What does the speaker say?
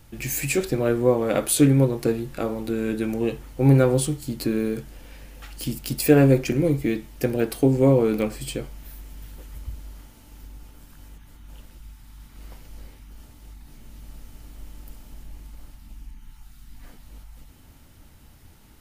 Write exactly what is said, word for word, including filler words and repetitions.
du futur que tu aimerais voir absolument dans ta vie avant de, de mourir. Comme une invention qui te, qui, qui te fait rêver actuellement et que tu aimerais trop voir dans le futur.